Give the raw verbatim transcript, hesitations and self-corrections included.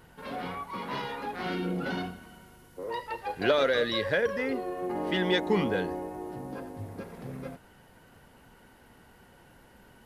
Laurel i Hardy w filmie Kundel.